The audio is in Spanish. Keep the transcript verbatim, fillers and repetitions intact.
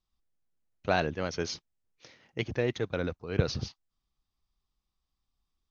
Claro, el tema es eso. Es que está hecho para los poderosos.